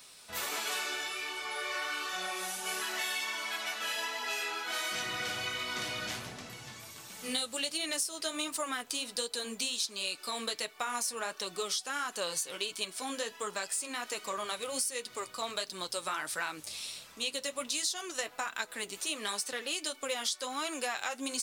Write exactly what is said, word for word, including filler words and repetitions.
Në buletinin e sotëm informativ do të ndiqni kombet e pasura të Goshtatës rritin fundet për vaksinat e koronavirusit për kombet më të varfra. Mjekët e përgjithshëm dhe pa akreditim në Australi do të përjashtohen nga administrativa